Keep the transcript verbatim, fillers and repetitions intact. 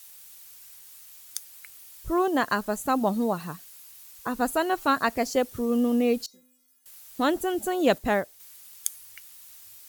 Puru na afasa bɔ ho wɔ ha. Afasa no fa akɛhyɛ puru no n'akyi. Wɔn tenten yɛ pɛr.